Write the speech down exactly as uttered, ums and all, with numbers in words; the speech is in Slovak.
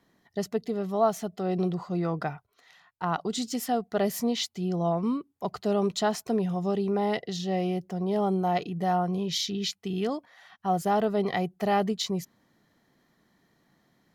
respektíve volá sa to jednoducho yoga. A učíte sa ju presne štýlom, o ktorom často my hovoríme, že je to nielen najideálnejší štýl, ale zároveň aj tradičný.